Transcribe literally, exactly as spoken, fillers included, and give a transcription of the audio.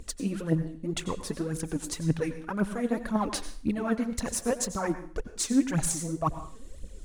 Evelyn interrupted Elizabeth timidly. I'm afraid I can't. You know, I didn't expect to buy but two dresses in Bath.